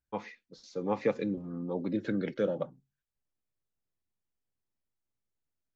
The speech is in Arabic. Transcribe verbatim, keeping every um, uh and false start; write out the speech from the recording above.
مافيا، بس مافيا في إن موجودين في إنجلترا بقى.